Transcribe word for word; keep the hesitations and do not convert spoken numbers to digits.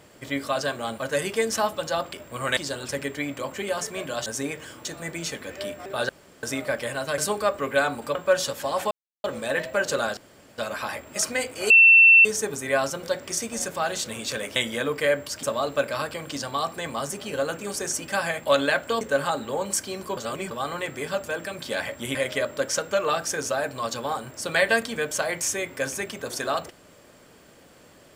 Secretary Khwaja Imran और तहरीक इंसाफ पंजाब के उन्होंने general secretary doctor Yasmin Rashid नज़ीर ने भी शिरकत की। ख्वाजा नज़ीर का कहना था कि का प्रोग्राम मुकम्मल पर शफाफ और मेरिट पर चलाया जा रहा है। इसमें एक से वज़ीर आज़म तक किसी की सिफारिश नहीं चलेगी। येलो कैब सवाल पर कहा कि उनकी जमात ने माजी की गलतियों से सीखा है और लैपटॉप की तरह लोन स्कीम को जवानों ने बेहद वेलकम किया है। यही है कि अब तक सत्तर लाख से जायद नौजवान सोमेटा की वेबसाइट से कर्जे की तफसीलात